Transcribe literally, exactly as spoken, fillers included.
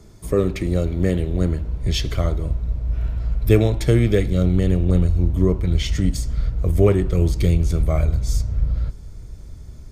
referring to young men and women in Chicago. They won't tell you that young men and women who grew up in the streets avoided those gangs and violence.